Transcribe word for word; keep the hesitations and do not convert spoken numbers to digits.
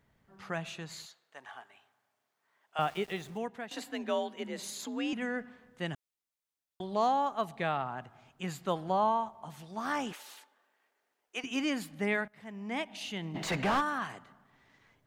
precious than honey. Uh, it is more precious than gold. It is sweeter than honey. The law of God is the law of life. It, it is their connection to God.